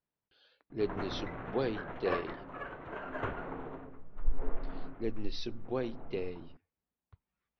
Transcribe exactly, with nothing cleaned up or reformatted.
La d-nessewway atay.